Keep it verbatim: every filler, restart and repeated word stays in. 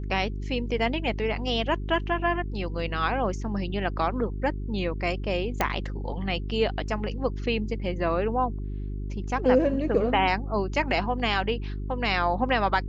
cái phim Titanic này tôi đã nghe rất rất rất rất rất nhiều người nói rồi, xong rồi hình như là có được rất nhiều cái cái giải thưởng này kia ở trong lĩnh vực phim trên thế giới đúng không? Thì chắc là Ừ, hình cũng như kiểu là xứng đáng. Ừ chắc để hôm nào đi, hôm nào hôm nào mà bà